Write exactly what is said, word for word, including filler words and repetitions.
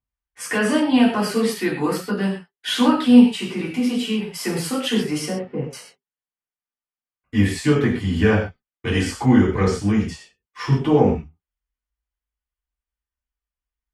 Сказание о посольстве Господа, Шлоки четыре тысячи семьсот шестьдесят пять. И все-таки я рискую прослыть шутом.